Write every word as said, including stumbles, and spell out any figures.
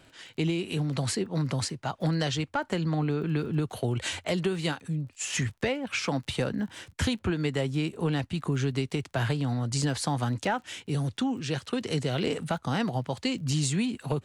Et, les, et on dansait, on ne dansait pas, on ne nageait pas tellement le, le, le crawl. Elle devient une super championne, triple médaillée olympique aux Jeux d'été de Paris en dix-neuf cent vingt-quatre. Et en tout, Gertrude Ederle va quand même remporter dix-huit records